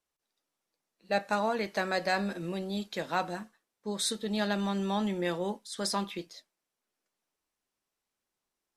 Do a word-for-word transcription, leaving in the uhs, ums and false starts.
La parole est à Madame Monique Rabin, pour soutenir l'amendement numéro soixante-huit.